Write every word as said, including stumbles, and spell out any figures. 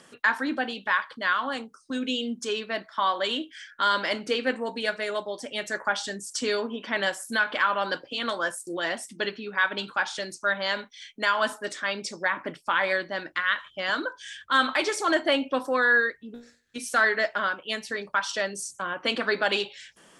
everybody back now, including David Pauly. Um, and David will be available to answer questions too. He kind of snuck out on the panelist list, but if you have any questions for him, now is the time to rapid fire them at him. Um, I just want to thank, before we start um, answering questions, uh, thank everybody